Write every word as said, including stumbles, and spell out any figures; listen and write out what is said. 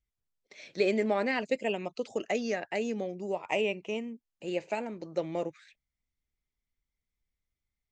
لإن المعاناة على فكرة لمّا بتدخل أي أي موضوع أيًا كان، هي فعلًا بتدمّره.